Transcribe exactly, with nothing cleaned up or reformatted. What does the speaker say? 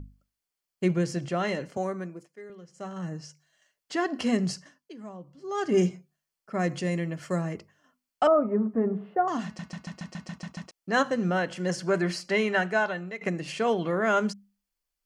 He was a giant foreman with fearless eyes. "Judkins, you're all bloody," cried Jane in a fright. "Oh, you've been shot." "Nothing much, Miss Withersteen. I got a nick in the shoulder. I'm